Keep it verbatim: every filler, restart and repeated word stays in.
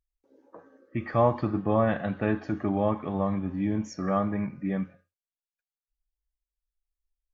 He called to the boy, and they took a walk along the dunes surrounding the imp.